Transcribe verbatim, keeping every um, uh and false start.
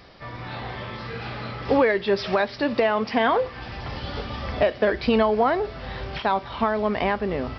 We're just west of downtown at thirteen oh one South Harlem Avenue.